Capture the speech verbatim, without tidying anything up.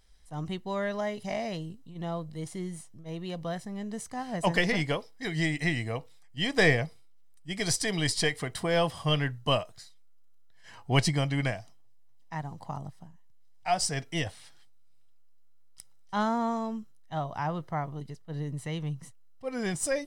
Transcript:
Some people are like, hey, you know, this is maybe a blessing in disguise. Okay, here you go. Here, here, here you go. You there. You get a stimulus check for twelve hundred bucks. What you going to do now? I don't qualify. I said if. Um. Oh, I would probably just put it in savings. Put it in savings?